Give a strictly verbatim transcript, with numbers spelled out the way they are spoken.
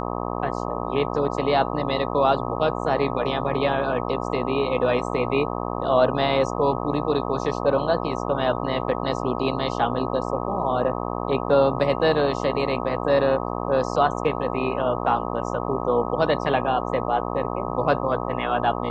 अच्छा, ये तो चलिए आपने मेरे को आज बहुत सारी बढ़िया बढ़िया टिप्स दे दी, एडवाइस दे दी, और मैं इसको पूरी पूरी कोशिश करूंगा कि इसको मैं अपने फिटनेस रूटीन में शामिल कर सकूं और एक बेहतर शरीर, एक बेहतर स्वास्थ्य के प्रति काम कर सकूं। तो बहुत अच्छा लगा आपसे बात करके, बहुत बहुत धन्यवाद आपने